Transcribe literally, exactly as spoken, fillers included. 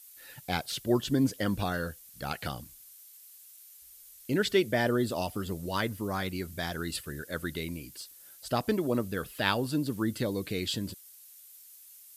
at sportsmans empire dot com. Interstate Batteries offers a wide variety of batteries for your everyday needs. Stop into one of their thousands of retail locations